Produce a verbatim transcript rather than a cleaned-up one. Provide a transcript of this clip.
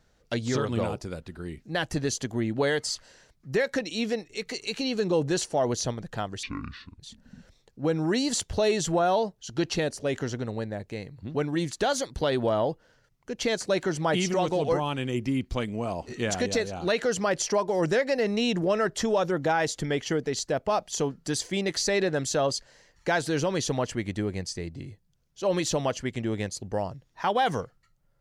a year Certainly ago. Certainly not to that degree. Not to this degree, where it's there could even it could, it could even go this far with some of the conversations. When Reeves plays well, there's a good chance Lakers are going to win that game. Mm-hmm. When Reeves doesn't play well, good chance Lakers might even struggle. Even with LeBron or, and A D playing well. Yeah, it's a good yeah, chance yeah. Lakers might struggle, or they're going to need one or two other guys to make sure that they step up. So does Phoenix say to themselves, guys, there's only so much we could do against A D. There's only so much we can do against LeBron. However,